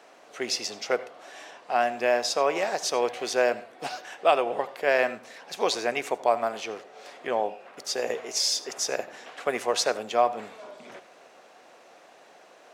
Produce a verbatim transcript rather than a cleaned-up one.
pre-season trip. And uh, so, yeah, so it was um, a lot of work. Um, I suppose as any football manager, you know, it's a, it's, it's a twenty-four seven job, and